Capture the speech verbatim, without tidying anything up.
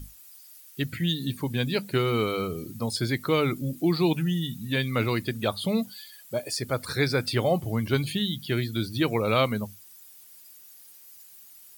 Et puis, il faut bien dire que euh, dans ces écoles où aujourd'hui il y a une majorité de garçons, bah, c'est pas très attirant pour une jeune fille qui risque de se dire « Oh là là, mais non ».